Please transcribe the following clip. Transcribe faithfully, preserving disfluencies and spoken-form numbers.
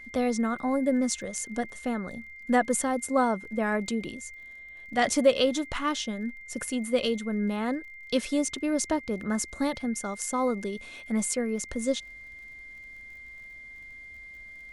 there is not only the mistress, but the family, that besides love there are duties, that to the age of passion succeeds the age when man, if he is to be respected, must plant himself solidly in a serious position.